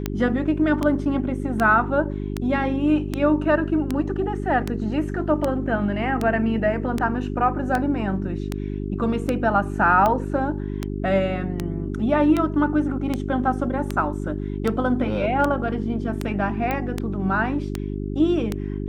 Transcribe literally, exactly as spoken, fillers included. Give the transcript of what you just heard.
já vi o que, que minha plantinha precisava, e aí eu quero que, muito que dê certo. Eu te disse que eu tô plantando, né? Agora a minha ideia é plantar meus próprios alimentos. E comecei pela salsa, é... e aí uma coisa que eu queria te perguntar sobre a salsa. Eu plantei ela, agora a gente já sei da rega, tudo mais, e